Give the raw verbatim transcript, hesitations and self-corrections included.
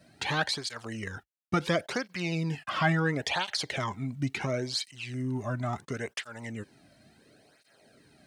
taxes every year. But that could mean hiring a tax accountant because you are not good at turning in your